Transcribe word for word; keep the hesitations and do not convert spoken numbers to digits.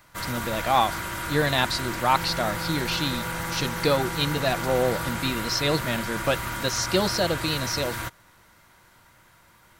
And they'll be like, oh, you're an absolute rock star. He or she should go into that role and be the sales manager. But the skill set of being a sales